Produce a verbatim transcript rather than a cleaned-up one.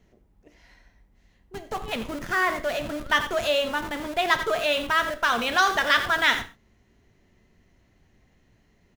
มึงต้องเห็นคุณค่าในตัวเองมึงรักตัวเองบ้างนะมึงได้รักตัวเองบ้างหรือเปล่าเนี่ยนอกจากรักมันอะ